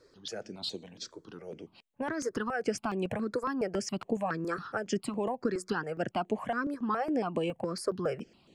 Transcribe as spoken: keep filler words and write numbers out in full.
взяти на себе людську природу. Наразі тривають останні приготування до святкування, адже цього року різдвяний вертеп у храмі має неабияку особливість.